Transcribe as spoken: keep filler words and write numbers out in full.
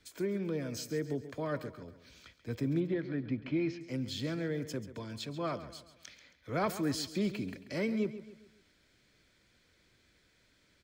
extremely unstable particle that immediately decays and generates a bunch of others. Roughly speaking, any